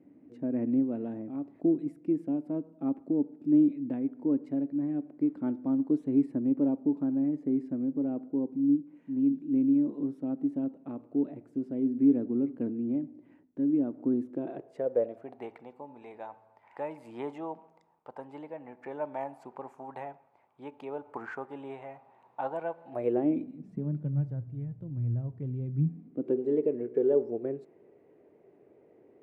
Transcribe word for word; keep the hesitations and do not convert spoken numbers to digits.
अच्छा रहने वाला है। आपको इसके साथ साथ आपको अपने डाइट को अच्छा रखना है, आपके खान पान को सही समय पर आपको खाना है, सही समय पर आपको अपनी नींद लेनी है और साथ ही साथ आपको एक्सरसाइज भी रेगुलर करनी है, तभी आपको इसका अच्छा बेनिफिट देखने को मिलेगा। गाइस, ये जो पतंजलि का न्यूट्रेला मैन सुपर फूड है ये केवल पुरुषों के लिए है। अगर आप महिलाएं सेवन करना चाहती है तो महिलाओं के लिए भी पतंजलि का न्यूट्रेला वुमेन्स